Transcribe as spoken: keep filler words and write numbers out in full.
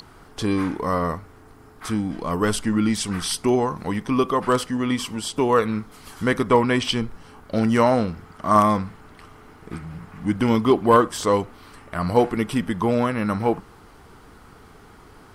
to uh, to uh, Rescue, Release, and Restore, or you can look up Rescue, Release, and Restore and make a donation on your own. Um, we're doing good work, so I'm hoping to keep it going, and I'm hoping